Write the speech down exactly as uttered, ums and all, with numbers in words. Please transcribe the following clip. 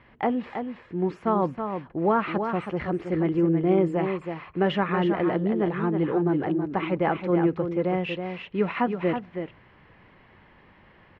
ألف مصاب، واحد فاصلة خمسة مليون نازح، ما جعل الأمين العام للأمم المتحدة أنطونيو غوتيريش يحذر